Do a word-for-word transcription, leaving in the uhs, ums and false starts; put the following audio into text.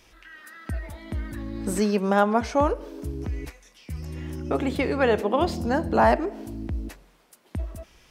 Sieben haben wir schon. Wirklich hier über der Brust, ne, bleiben.